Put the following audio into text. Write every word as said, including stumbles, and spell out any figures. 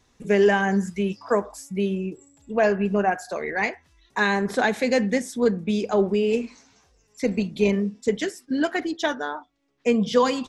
villains, the crooks, the, well, we know that story, right? And so I figured this would be a way to begin to just look at each other, enjoy each